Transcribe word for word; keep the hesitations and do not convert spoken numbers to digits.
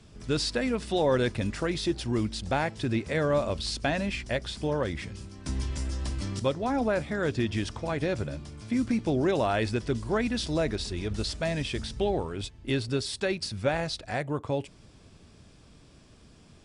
The state of Florida can trace its roots back to the era of Spanish exploration. But while that heritage is quite evident, few people realize that the greatest legacy of the Spanish explorers is the state's vast agriculture.